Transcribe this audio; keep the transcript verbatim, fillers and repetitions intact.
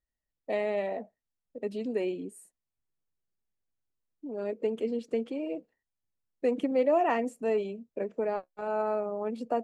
É, é de leis. Não, é- tem que, a gente tem que, tem que melhorar isso daí, procurar onde está